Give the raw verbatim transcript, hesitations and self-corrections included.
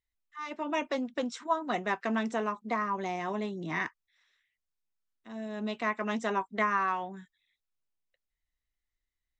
ใช่ เพราะมันเป็น เป็นช่วงเหมือนแบบกำลังจะล็อกดาวน์แล้ว อะไรอย่างเงี้ย เออ อเมริกากำลังจะล็อกดาวน์